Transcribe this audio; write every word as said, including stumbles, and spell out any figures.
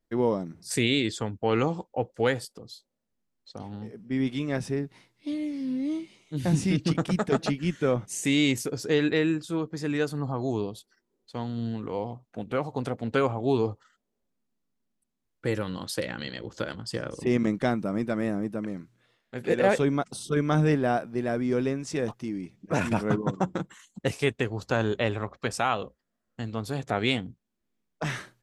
Bogan. Sí, son polos opuestos. Son... B B King hace... Así, chiquito, chiquito. Sí, so- él, él- su especialidad son los agudos. Son los punteos o contrapunteos agudos. Pero no sé, a mí me gusta demasiado. Sí, me encanta, a mí también, a mí también. Eh, eh, Pero eh, soy más, soy más de la, de la violencia de Stevie, de Stevie Ray Vaughan. Es que te gusta el, el rock pesado. Entonces está bien.